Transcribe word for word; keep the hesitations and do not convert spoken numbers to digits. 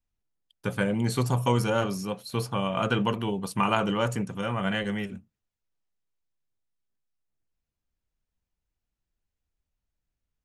انت فاهمني، صوتها قوي زيها بالظبط. صوتها ادل برضو بسمع لها دلوقتي، انت فاهم، اغانيها جميله.